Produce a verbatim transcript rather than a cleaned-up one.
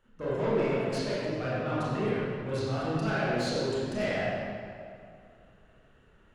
The volume expected by the mountaineer was not entirely so to Tad.